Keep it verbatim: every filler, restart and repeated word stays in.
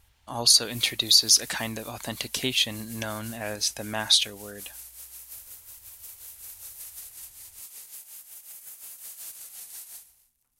also introduces a kind of authentication known as the master word.